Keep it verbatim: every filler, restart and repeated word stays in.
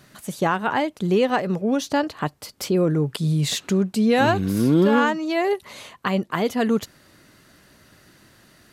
achtzig Jahre alt, Lehrer im Ruhestand, hat Theologie studiert, mhm. Daniel. Ein alter Luther.